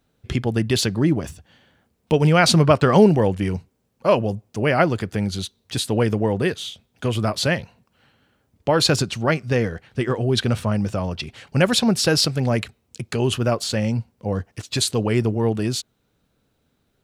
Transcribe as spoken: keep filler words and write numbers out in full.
people they disagree with. But when you ask them about their own worldview, oh, well, the way I look at things is just the way the world is. It goes without saying. Barr says it's right there that you're always going to find mythology. Whenever someone says something like, it goes without saying, or it's just the way the world is,